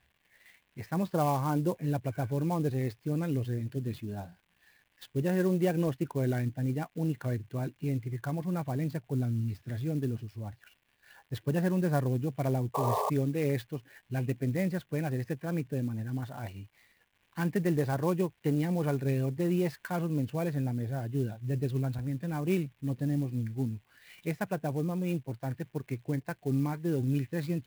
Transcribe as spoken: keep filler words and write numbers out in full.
Estamos trabajando en la plataforma donde se gestionan los eventos de ciudad. Después de hacer un diagnóstico de la ventanilla única virtual, identificamos una falencia con la administración de los usuarios. Después de hacer un desarrollo para la autogestión de estos, las dependencias pueden hacer este trámite de manera más ágil. Antes del desarrollo teníamos alrededor de diez casos mensuales en la mesa de ayuda. Desde su lanzamiento en abril no tenemos ninguno. Esta plataforma es muy importante porque cuenta con más de dos mil trescientos